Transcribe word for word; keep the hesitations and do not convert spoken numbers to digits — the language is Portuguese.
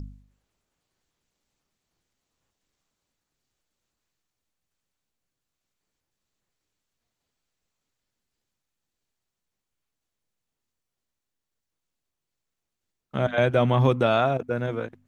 É, dá uma rodada, né, velho?